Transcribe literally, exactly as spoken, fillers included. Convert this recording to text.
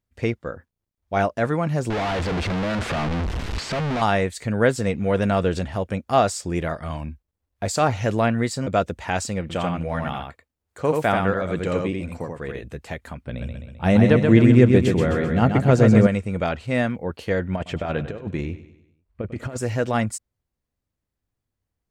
paper. While everyone has lives that we can learn from, some lives can resonate more than others in helping us lead our own. I saw a headline recently about the passing of John, John Warnock, co-founder of Adobe Incorporated, the tech company. I ended up reading the obituary not because I knew anything about him or cared much about Adobe, but because the headline